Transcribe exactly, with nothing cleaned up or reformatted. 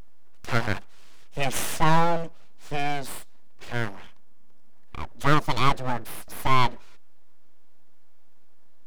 Permit. His sound is permit. Uh, Jonathan Edwards said,